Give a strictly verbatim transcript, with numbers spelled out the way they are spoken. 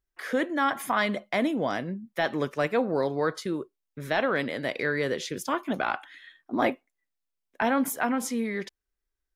could not find anyone that looked like a World War Two veteran in the area that she was talking about. I'm like, I don't, I don't see who you're